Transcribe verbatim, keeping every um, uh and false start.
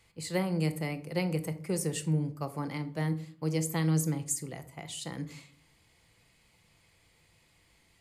És rengeteg, rengeteg közös munka van ebben, hogy aztán az megszülethessen.